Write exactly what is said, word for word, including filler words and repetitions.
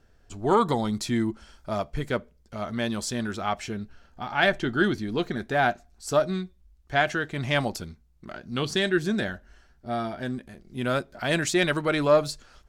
We're going to uh, pick up uh, Emmanuel Sanders' option. Uh, I have to agree with you. Looking at that, Sutton, Patrick, and Hamilton. No Sanders in there. Uh, and, you know, I understand everybody loves